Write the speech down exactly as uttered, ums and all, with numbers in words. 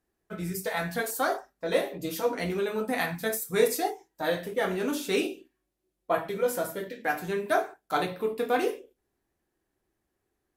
ডিজিজটা anthrax হয়, তাহলে যেসব অ্যানিমেলের মধ্যে অ্যানথ্রাক্স হয়েছে তাদের থেকে আমি যেন সেই পার্টিকুলার সাসপেক্টেড প্যাথোজেনটা কালেক্ট করতে পারি